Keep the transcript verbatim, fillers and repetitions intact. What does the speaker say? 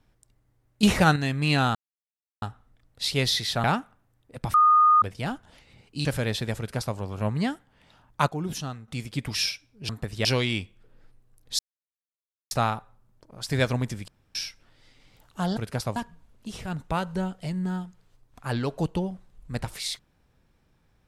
είχαν μία σχέση σαν επαφή παιδιά, ή έφερε σε διαφορετικά σταυροδρόμια, ακολούθησαν τη δική τους παιδιά ζωή στα, στη διαδρομή τη δική τους, αλλά διαφορετικά σταυροδρόμια είχαν πάντα ένα αλόκοτο μεταφυσικό.